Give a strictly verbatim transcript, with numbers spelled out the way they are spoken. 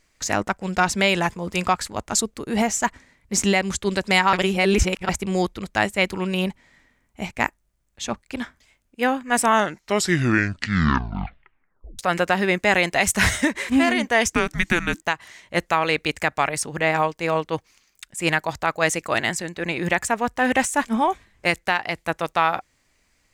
kun taas meillä, että me oltiin kaksi vuotta asuttu yhdessä, niin silleen musta tuntuu, että meidän avioliitto ei hirveästi muuttunut tai se ei tullut niin ehkä shokkina. Joo, mä saan tosi hyvin kiinni. On tätä hyvin perinteistä, perinteistä että miten että, että oli pitkä parisuhde ja oltiin oltu siinä kohtaa, kun esikoinen syntyi, niin yhdeksän vuotta yhdessä. Oho. Että, että tota,